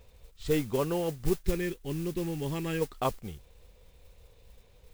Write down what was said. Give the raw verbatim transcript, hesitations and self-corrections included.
সেই গণ অভ্যুত্থানের অন্যতম মহানায়ক আপনি